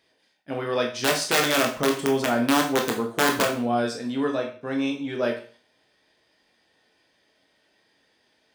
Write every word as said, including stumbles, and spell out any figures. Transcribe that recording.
and we were like just starting out on Pro Tools, and I knew what the record button was, and you were like bringing, you like,